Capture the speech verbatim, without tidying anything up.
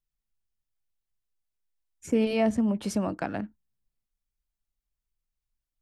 Sí, hace muchísimo calor.